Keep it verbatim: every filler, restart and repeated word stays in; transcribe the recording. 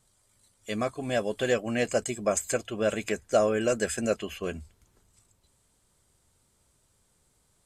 Emakumea botere-guneetatik baztertu beharrik ez dagoela defendatu zuen.